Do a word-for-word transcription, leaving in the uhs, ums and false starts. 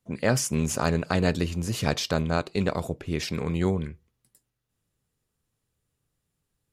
Erstens einen einheitlichen Sicherheitsstandard in der Europäischen Union.